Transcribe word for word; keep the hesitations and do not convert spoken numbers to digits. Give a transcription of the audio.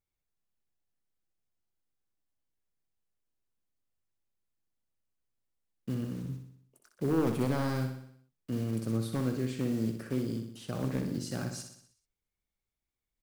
嗯，不过我觉得，嗯，怎么说呢，就是你可以调整一下